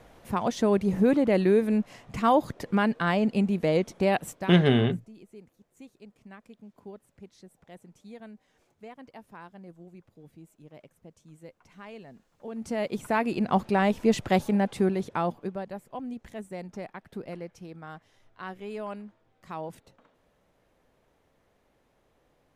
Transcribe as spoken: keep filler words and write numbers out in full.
V-Show Die Höhle der Löwen taucht man ein in die Welt der Startups, mhm. die sich in knackigen Kurzpitches präsentieren, während erfahrene Wowi-Profis ihre Expertise teilen. Und äh, ich sage Ihnen auch gleich, wir sprechen natürlich auch über das omnipräsente aktuelle Thema Aareon kauft